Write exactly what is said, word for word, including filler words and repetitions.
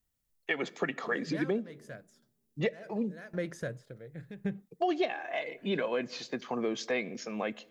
It was pretty crazy that to me. That makes sense. Yeah, that, that makes sense to me. Well, yeah, you know, it's just it's one of those things, and like